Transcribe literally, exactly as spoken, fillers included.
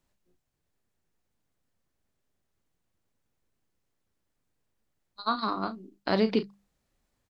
हाँ हाँ। अरे दिख